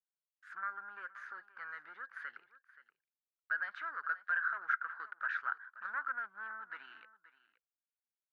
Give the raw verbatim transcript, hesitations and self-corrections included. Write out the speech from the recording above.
С малым лет сотня наберется ли? Поначалу, как пороховушка в ход пошла, много над ней мудрили.